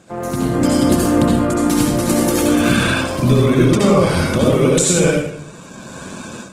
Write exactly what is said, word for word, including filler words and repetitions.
Добре jutro, dobro večer.